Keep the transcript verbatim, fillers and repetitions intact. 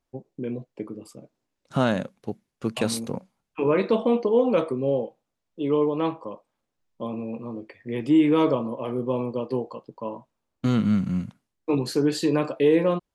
メモってください。はい、ポップキャスト。割と本当音楽もいろいろなんか、あの、なんだっけ、レディー・ガガのアルバムがどうかとか、うんうんうん。のもするし、なんか映画